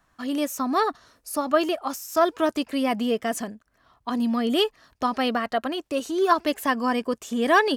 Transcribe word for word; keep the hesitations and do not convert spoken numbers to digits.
अहिलेसम्म सबैले असल प्रतिक्रिया दिएका छन् अनि मैले तपाईँबाट पनि त्यही अपेक्षा गरेको थिएँ र नि।